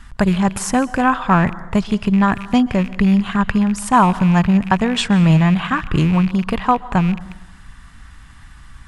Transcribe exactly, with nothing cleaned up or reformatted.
but he had so good a heart that he could not think of being happy himself and letting others remain unhappy when he could help them.